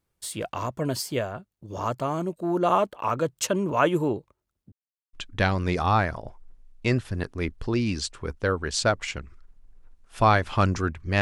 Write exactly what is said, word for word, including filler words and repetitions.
अस्य आपणस्य वातानुकूलात् आगच्छन् वायुः down the aisle, infinitely pleased with their reception. Five hundred men